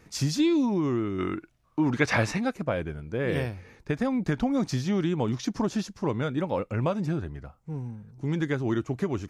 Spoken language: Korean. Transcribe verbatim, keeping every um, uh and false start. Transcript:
지지율 우리가 잘 생각해 봐야 되는데 예. 대통령, 대통령 지지율이 뭐 육십 퍼센트 칠십 퍼센트면 이런 거 얼마든지 해도 됩니다. 음. 국민들께서 오히려 좋게 보실